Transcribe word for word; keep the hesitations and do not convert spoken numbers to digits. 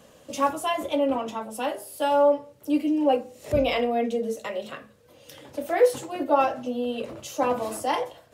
a travel size and a non-travel size. So you can like bring it anywhere and do this anytime. So first we've got the travel set.